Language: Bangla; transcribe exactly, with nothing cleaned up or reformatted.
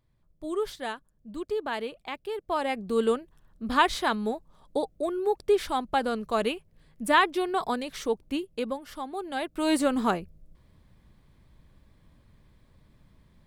পুরুষরা দুটি বারে একের পর এক দোলন, ভারসাম্য ও উন্মুক্তি সম্পাদন করে, যার জন্য অনেক শক্তি এবং সমন্বয়ের প্রয়োজন হয়।